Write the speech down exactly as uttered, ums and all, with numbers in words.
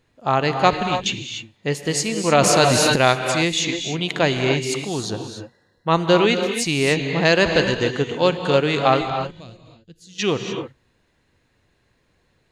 Are capricii. Este singura sa distracție și unica ei scuză. M-am dăruit ție mai repede decât oricărui alt, îți jur.